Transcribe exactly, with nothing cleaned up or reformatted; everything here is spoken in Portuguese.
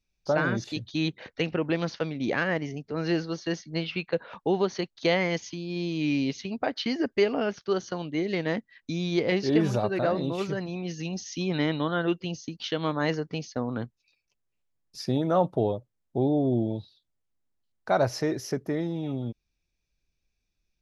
sabe? Exatamente. Que tem problemas familiares, então às vezes você se identifica ou você quer se simpatiza pela situação dele, né? E é isso que é muito legal nos Exatamente. animes em si, né? No Naruto em si que chama mais atenção, né? Sim, não, pô. O... Cara, você tem.